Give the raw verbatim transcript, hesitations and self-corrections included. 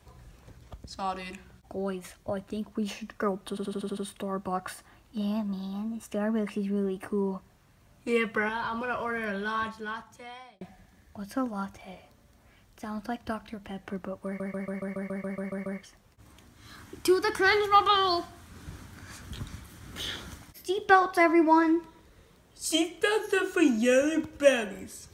Saw, dude. Guys, I think we should go to Starbucks. Yeah, man, Starbucks is really cool. Yeah, bruh, I'm gonna order a large latte. What's a latte? It sounds like Doctor Pepper, but worse. To the cringe bubble! Seatbelts, everyone! Seatbelts are for yellow bellies.